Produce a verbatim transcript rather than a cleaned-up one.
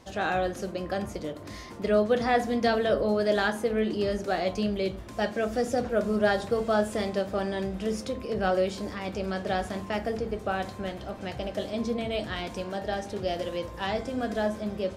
are also being considered. The robot has been developed over the last several years by a team led by Professor Prabhu Rajgopal Center for Non-District Evaluation, I I T Madras, and Faculty Department of Mechanical Engineering, I I T Madras, together with I I T Madras and